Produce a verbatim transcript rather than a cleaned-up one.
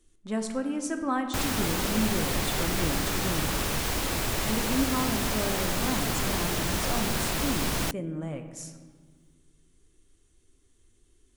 Just what he is obliged to do endures from room to room, and an involuntary glance down at his own skinny, thin legs.